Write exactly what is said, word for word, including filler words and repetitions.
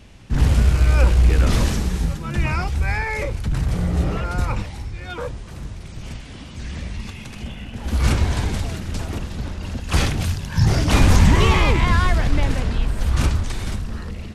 Get up. Somebody help me! Uh, damn it.